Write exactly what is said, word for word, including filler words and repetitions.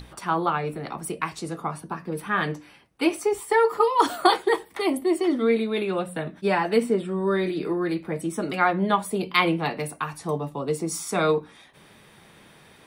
tell lies, and it obviously etches across the back of his hand. This is so cool. I love this. This is really, really awesome. Yeah, this is really, really pretty. Something I've not seen anything like this at all before. This is so